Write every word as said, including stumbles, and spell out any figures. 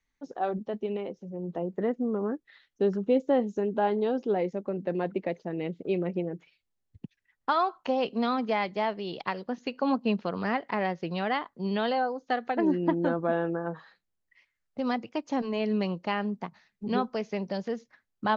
Ahorita tiene sesenta y tres mi mamá. Entonces su fiesta de sesenta años la hizo con temática Chanel, imagínate. Ok, no, ya, ya vi. Algo así como que informal a la señora no le va a gustar para nada. No, para nada. Temática Chanel, me encanta. Ujú. No, pues entonces vamos